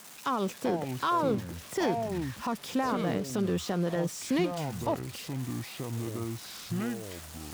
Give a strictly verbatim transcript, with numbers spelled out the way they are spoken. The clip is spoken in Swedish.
alltid, alltid, alltid, alltid ha kläder som du känner dig snygg och